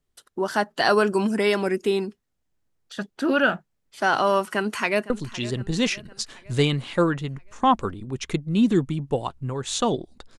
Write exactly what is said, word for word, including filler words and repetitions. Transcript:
واخدت اول جمهورية مرتين. شطورة. فاه كانت حاجات privileges and positions. They inherited property which could neither be bought nor sold.